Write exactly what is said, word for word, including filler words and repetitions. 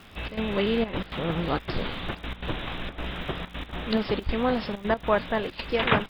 Estoy waiting for what. Nos dirigimos a la segunda puerta a la izquierda.